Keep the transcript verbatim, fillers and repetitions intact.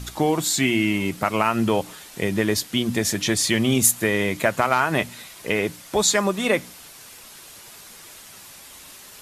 scorsi, parlando eh, delle spinte secessioniste catalane. Eh, possiamo dire